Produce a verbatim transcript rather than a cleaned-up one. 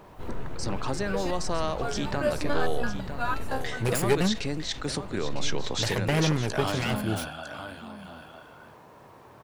その風の噂を聞いたんだけど、山口建築測量の仕事してるんでしょ。